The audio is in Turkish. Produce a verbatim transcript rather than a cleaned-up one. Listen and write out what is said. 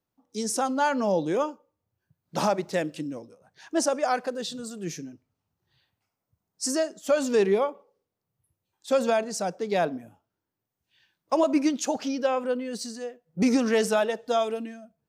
insanlar ne oluyor? Daha bir temkinli oluyorlar. Mesela bir arkadaşınızı düşünün. Size söz veriyor, söz verdiği saatte gelmiyor. Ama bir gün çok iyi davranıyor size, bir gün rezalet davranıyor,